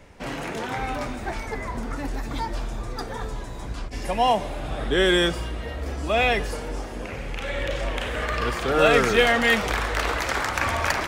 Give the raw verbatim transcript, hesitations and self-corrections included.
Come on. There it is. Legs. Yes, sir. Legs, Jeremy.